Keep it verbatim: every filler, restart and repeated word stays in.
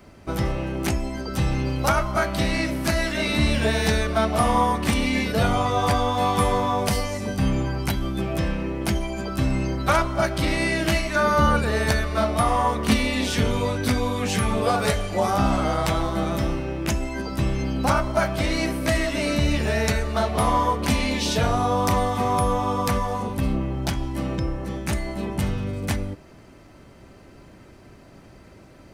Papa qui fait rire et maman qui danse. Papa qui rigole et maman qui joue toujours avec moi. Papa qui fait rire et maman qui chante.